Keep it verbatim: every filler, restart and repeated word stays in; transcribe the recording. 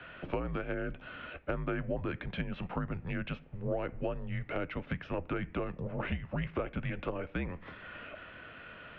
phone they had, and they want their continuous improvement, you know, just write one new patch or fix an update, don't re refactor the entire thing.